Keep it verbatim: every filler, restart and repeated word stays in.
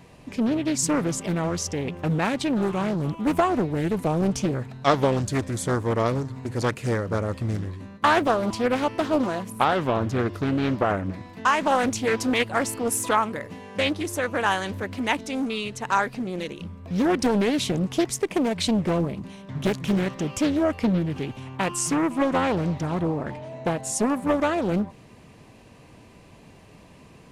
Community service in our state. Imagine Rhode Island without a way to volunteer. I volunteer through Serve Rhode Island because I care about our community. I volunteer to help the homeless. I volunteer to clean the environment. I volunteer to make our schools stronger. Thank you, Serve Rhode Island, for connecting me to our community. Your donation keeps the connection going. Get connected to your community at serve rhode island dot org. That's Serve Rhode Island